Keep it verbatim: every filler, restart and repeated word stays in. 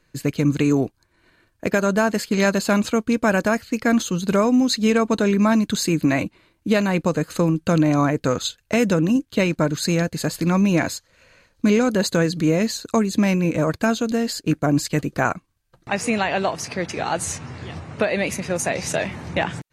Δεκεμβρίου. Εκατοντάδες χιλιάδες άνθρωποι παρατάχθηκαν στους δρόμους γύρω από το λιμάνι του Σίδνεϊ για να υποδεχθούν το νέο έτος. Έντονη και η παρουσία της αστυνομίας. Μιλώντας στο Ες Μπι Ες, ορισμένοι εορτάζοντες είπαν σχετικά. I've seen like a lot of security guards, but it makes me feel safe, so yeah.